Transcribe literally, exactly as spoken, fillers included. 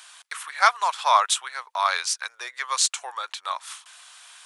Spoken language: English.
If we have not hearts, we have eyes, and they give us torment enough.